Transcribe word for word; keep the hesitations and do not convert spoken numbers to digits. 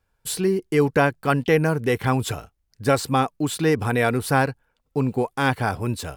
उसले एउटा कन्टेनर देखाउँछ जसमा उसले भनेअनुसार उनको आँखा हुन्छ।